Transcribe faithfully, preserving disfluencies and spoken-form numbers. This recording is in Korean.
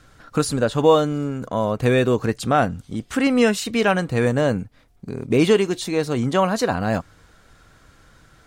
그렇습니다. 저번 어, 대회도 그랬지만 이 프리미어십이라는 대회는 그 메이저리그 측에서 인정을 하질 않아요.